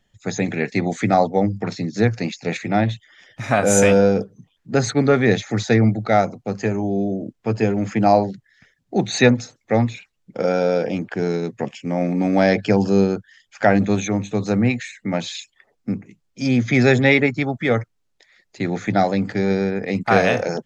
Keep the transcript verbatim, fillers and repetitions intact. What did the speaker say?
foi sem querer. Tive o final bom, por assim dizer, que tens três finais. Ah, sim. Uh, da segunda vez, forcei um bocado para ter, o, para ter um final o decente, pronto, uh, em que, pronto, não, não é aquele de ficarem todos juntos, todos amigos, mas. E fiz a asneira e tive o pior. Tive o final em que, em que Ah, é?